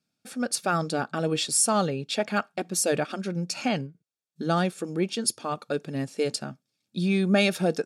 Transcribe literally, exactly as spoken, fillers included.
From its founder, Aloysius Sali, check out episode one hundred ten, live from Regent's Park Open Air Theatre. You may have heard that